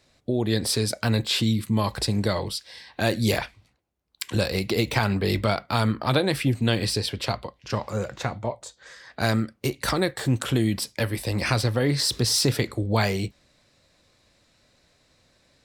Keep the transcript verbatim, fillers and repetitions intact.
audiences and achieve marketing goals? Uh, yeah, look, it, it can be, but um, I don't know if you've noticed this with Chatbot. Uh, Chatbot. Um, it kind of concludes everything. It has a very specific way